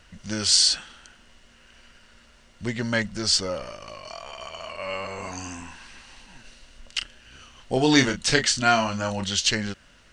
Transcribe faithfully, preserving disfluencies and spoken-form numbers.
this. We can make this. Uh, uh, well, we'll leave it ticks now, and then we'll just change it.